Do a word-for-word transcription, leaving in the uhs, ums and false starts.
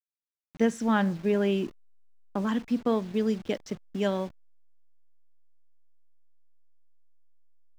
this one really, a lot of people really get to feel